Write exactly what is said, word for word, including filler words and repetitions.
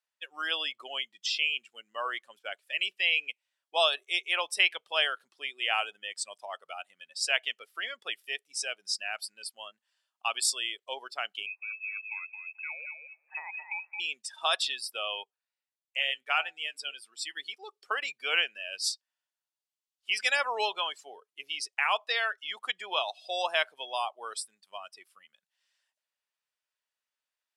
really going to change when Murray comes back. If anything, well, it, it'll take a player completely out of the mix, and I'll talk about him in a second. But Freeman played fifty-seven snaps in this one. Obviously, overtime game. fifteen touches, though, and got in the end zone as a receiver. He looked pretty good in this. He's going to have a role going forward. If he's out there, you could do a whole heck of a lot worse than Devonta Freeman.